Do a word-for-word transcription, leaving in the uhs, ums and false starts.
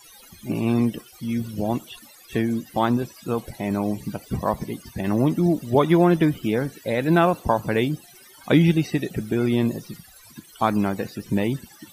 and you want to find this little panel, the properties panel. What you, what you want to do here is add another property. I usually set it to Boolean. It's just, I don't know, that's just me.